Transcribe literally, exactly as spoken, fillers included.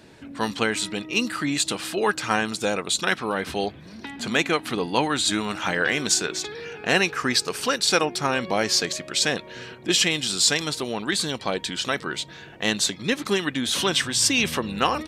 Prone players has been increased to four times that of a sniper rifle to make up for the lower zoom and higher aim assist, and increased the flint settle time by sixty percent. This change is the same as the one recently applied to snipers, and significantly reduced flints received from non